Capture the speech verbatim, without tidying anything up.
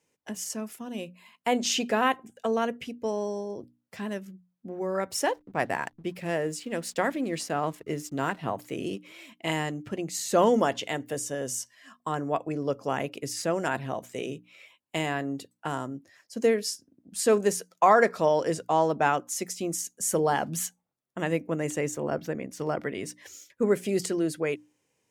That's so funny. And she got a lot of people kind of were upset by that because, you know, starving yourself is not healthy, and putting so much emphasis on what we look like is so not healthy. And um, so there's, so this article is all about sixteen celebs. And I think when they say celebs, they mean celebrities who refuse to lose weight